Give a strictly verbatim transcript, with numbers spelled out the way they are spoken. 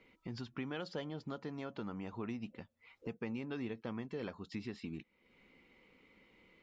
En sus primeros años no tenía autonomía jurídica, dependiendo directamente de la justicia civil.